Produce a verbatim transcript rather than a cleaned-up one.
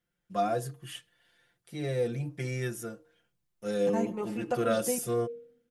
básicos, que é limpeza, é, Ai, o- meu filho tá com os dentes. obturação.